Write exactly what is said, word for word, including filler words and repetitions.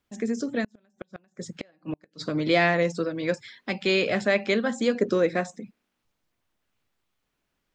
que se sufren son las personas que se quedan, como que tus familiares, tus amigos, a que, o sea, aquel vacío que tú dejaste.